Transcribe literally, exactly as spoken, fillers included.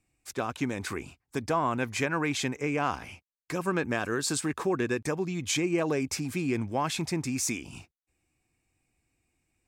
Documentary, The Dawn of Generation A I. Government Matters is recorded at W J L A T V in Washington, D C